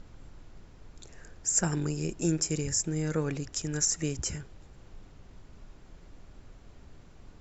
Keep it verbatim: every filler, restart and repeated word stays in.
самые интересные ролики на свете